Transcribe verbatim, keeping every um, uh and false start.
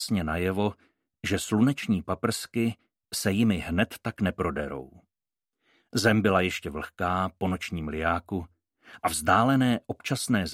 jasně najevo, že sluneční paprsky se jimi hned tak neproderou. Zem byla ještě vlhká po nočním lijáku a vzdálené občasné